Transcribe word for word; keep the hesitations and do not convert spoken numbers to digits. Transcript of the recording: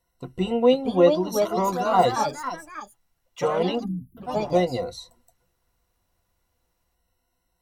The penguin, the penguin with strong eyes, eyes. Joining companions.